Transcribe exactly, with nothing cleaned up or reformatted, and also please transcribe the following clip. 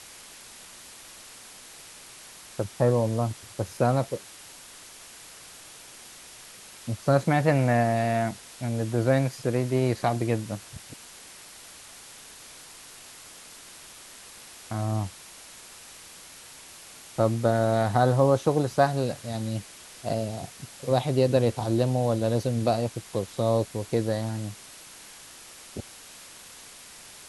طب حلو والله. بس انا ك... بس انا سمعت ان ان الديزاين ثري دي صعب جدا. اه. طب آه، هل هو شغل سهل يعني؟ آه، الواحد يقدر يتعلمه ولا لازم بقى ياخد كورسات وكده يعني؟